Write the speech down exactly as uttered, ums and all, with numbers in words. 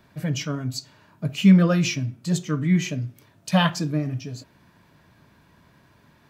life insurance, accumulation, distribution, tax advantages.